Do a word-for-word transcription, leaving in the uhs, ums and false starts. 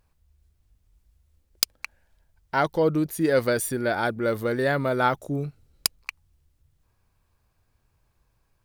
Akɔɖuti eve si le agble evelia me la ku.